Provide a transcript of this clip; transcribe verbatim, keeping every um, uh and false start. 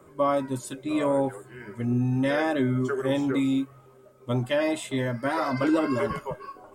by the city of Venado in the Banksia Valley.